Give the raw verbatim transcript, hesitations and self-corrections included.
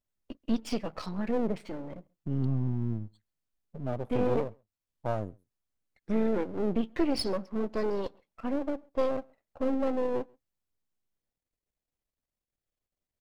位置が変わるんですよね。うーん、なるほど。はい。うん、びっくりします、本当に。体ってこんなに